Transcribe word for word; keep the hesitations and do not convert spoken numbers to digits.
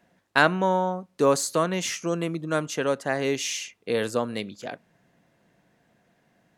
اما داستانش رو نمیدونم چرا تهش ارضام نمیکرد.